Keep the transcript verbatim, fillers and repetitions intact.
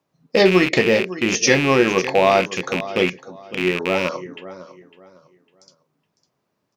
Every cadet is generally required to complete year-round.